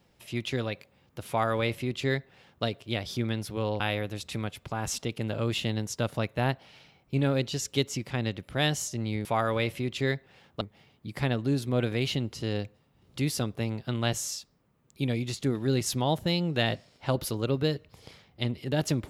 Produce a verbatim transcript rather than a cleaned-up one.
future, like the faraway future, like, yeah, humans will die or there's too much plastic in the ocean and stuff like that, you know, it just gets you kind of depressed and you faraway future, like you kind of lose motivation to do something unless, you know, you just do a really small thing that helps a little bit. And that's important.